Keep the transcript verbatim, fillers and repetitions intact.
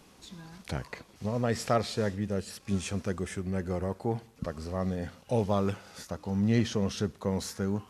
Tak. No najstarszy, jak widać, z pięćdziesiątego siódmego roku. Tak zwany owal z taką mniejszą szybką z tyłu.